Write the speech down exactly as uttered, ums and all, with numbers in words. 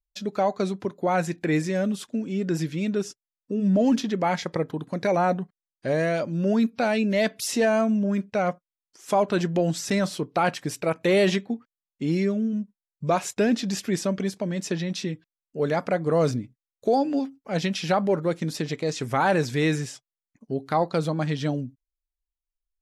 do Cáucaso por quase treze anos, com idas e vindas, um monte de baixa para tudo quanto é lado, é, muita inépcia, muita falta de bom senso tático estratégico e um, bastante destruição, principalmente se a gente olhar para Grozny. Como a gente já abordou aqui no CGCast várias vezes, o Cáucaso é uma região